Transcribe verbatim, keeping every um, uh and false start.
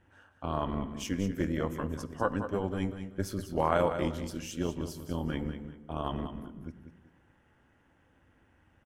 um, shooting video from his apartment building. This was while Agents of S H I E L D was filming um, the